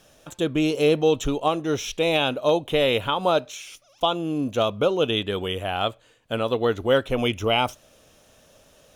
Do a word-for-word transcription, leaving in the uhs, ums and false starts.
have to be able to understand, okay, how much fungibility do we have? In other words, where can we draft